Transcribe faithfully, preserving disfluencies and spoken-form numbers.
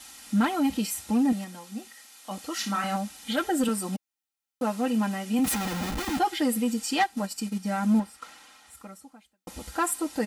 Mają jakiś wspólny mianownik? Otóż mają. Żeby zrozumieć, że siła woli ma najwięcej, dobrze jest wiedzieć, jak właściwie działa mózg. Skoro słuchasz tego podcastu, to